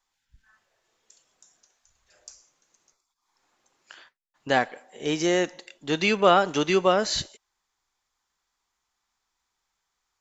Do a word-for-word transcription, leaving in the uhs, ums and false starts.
দেখ, এই যে যদিও বা যদিও বা